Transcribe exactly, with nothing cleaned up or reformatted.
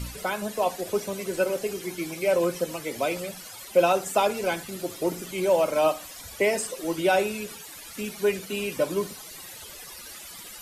fan है तो आपको खुश होने की जरूरत है, क्योंकि टीम इंडिया रोहित शर्मा की अगुवाई में फिलहाल सारी रैंकिंग को फोड़ चुकी है और test, ODI, T twenty, W